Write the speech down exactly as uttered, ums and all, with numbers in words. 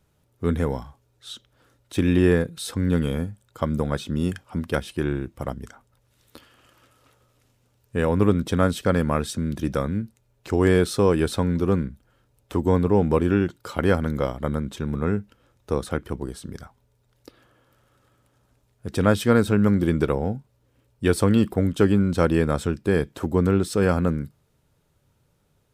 은혜와 진리의 성령의 감동하심이 함께 하시길 바랍니다. 예, 오늘은 지난 시간에 말씀드리던 교회에서 여성들은 두건으로 머리를 가려야 하는가 라는 질문을 더 살펴보겠습니다. 지난 시간에 설명드린 대로 여성이 공적인 자리에 나설 때 두건을 써야 하는